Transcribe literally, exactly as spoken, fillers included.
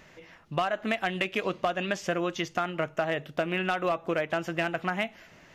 भारत में अंडे के उत्पादन में सर्वोच्च स्थान रखता है? तो तमिलनाडु आपको राइट आंसर ध्यान रखना है।